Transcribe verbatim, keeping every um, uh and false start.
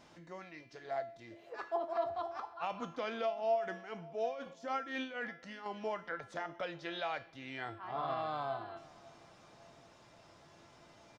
क्यों नहीं चलाती? अब तो लाहौर में बहुत सारी लड़कियां मोटरसाइकिल चलाती हैं। हाँ।